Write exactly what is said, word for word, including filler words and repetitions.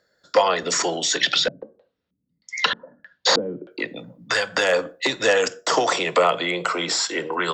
by the full six percent. So they're, they're, they're talking about the increase in real